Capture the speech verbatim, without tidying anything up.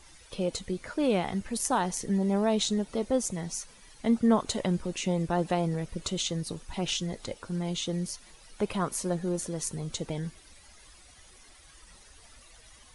care to be clear and precise in the narration of their business, and not to importune by vain repetitions or passionate declamations the counsellor who is listening to them.